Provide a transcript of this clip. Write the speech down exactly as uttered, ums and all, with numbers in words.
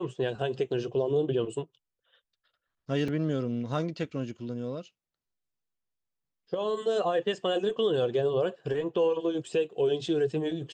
musun? Yani hangi teknoloji kullandığını biliyor musun? Hayır bilmiyorum. Hangi teknoloji kullanıyorlar? Şu anda I P S panelleri kullanıyorlar genel olarak. Renk doğruluğu yüksek, oyun içi üretimi yük-